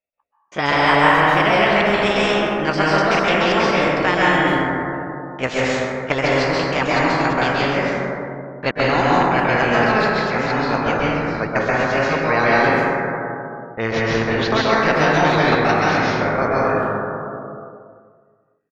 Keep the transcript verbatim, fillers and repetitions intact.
sea, nosotros que queremos que están, que, se, que les escuchamos a los pacientes, pero no, en realidad no les escuchamos a los pacientes, lo que hacemos es eso reales. Es lo que hacemos en la